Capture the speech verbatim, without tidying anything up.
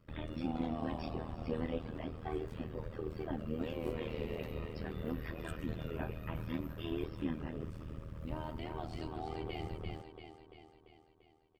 いやでもすごいです。